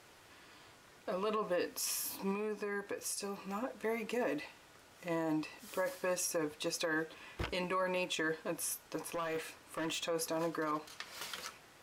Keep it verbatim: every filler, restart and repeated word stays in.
a little bit smoother, but still not very good. And breakfast of just our indoor nature. That's that's life. French toast on a grill.